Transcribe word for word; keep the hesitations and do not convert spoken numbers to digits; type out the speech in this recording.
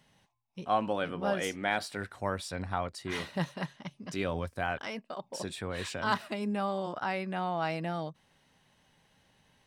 Unbelievable. A master course in how to deal with that I know. situation. I know, I know, I know.